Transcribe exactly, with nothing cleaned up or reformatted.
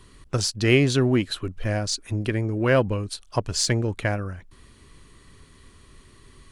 Thus days or weeks would pass in getting the whaleboats up a single cataract.